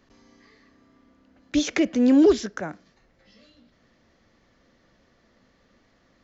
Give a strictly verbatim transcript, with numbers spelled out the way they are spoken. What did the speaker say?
писька это не музыка